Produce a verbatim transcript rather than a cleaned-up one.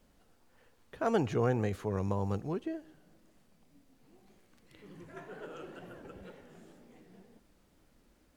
Come and join me for a moment, would you?